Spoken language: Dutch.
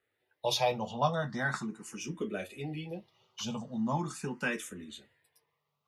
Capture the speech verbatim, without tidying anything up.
Als hij nog langer dergelijke verzoeken blijft indienen, zullen we onnodig veel tijd verliezen.